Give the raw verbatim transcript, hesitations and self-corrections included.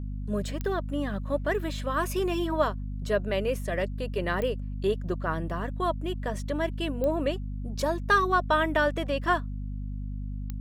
मुझे तो अपनी आँखों पर विश्वास ही नहीं हुआ जब मैंने सड़क के किनारे एक दुकानदार को अपने कस्टमर के मुँह में जलता हुआ पान डालते देखा।